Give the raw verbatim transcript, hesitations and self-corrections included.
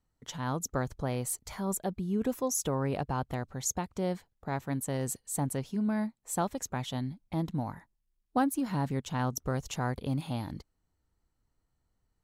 Child's Birthplace tells a beautiful story about their perspective, preferences, sense of humor, self-expression, and more. Once you have your child's birth chart in hand,